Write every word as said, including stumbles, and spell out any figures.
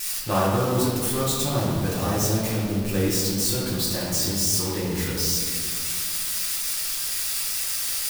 Neither was it the first time that Isaac had been placed in circumstances so dangerous.